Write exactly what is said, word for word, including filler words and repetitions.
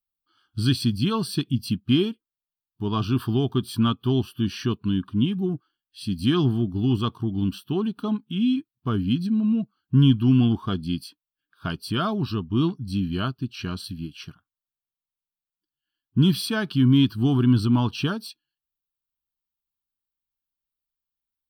засиделся и теперь, положив локоть на толстую счетную книгу, сидел в углу за круглым столиком и, по-видимому, не думал уходить, хотя уже был девятый час вечера. Не всякий умеет вовремя замолчать